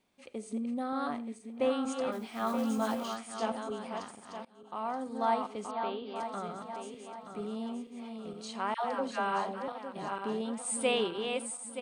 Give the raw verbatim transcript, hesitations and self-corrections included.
is not based on how much stuff we have. Our life is based on being a child of God and being saved.